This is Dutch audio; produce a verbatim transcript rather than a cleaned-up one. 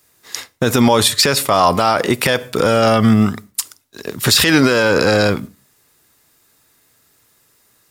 Met een mooi succesverhaal. Nou, ik heb um, verschillende uh,